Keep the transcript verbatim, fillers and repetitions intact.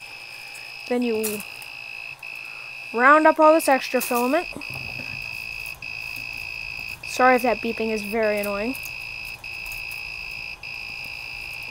Then you round up all this extra filament. Sorry if that beeping is very annoying.